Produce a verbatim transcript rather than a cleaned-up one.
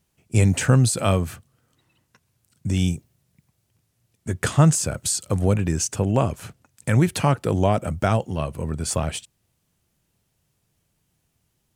in terms of the, the concepts of what it is to love. And we've talked a lot about love over this last